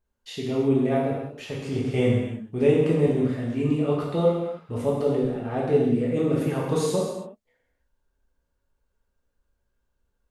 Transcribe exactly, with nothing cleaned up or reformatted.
جو اللعبة بشكل كامل، وده يمكن اللي مخليني أكتر بفضل الألعاب اللي يا إما فيها قصة.